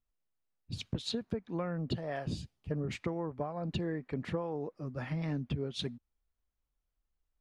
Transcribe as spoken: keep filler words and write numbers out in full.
Specific learned tasks can restore voluntary control of the hand to its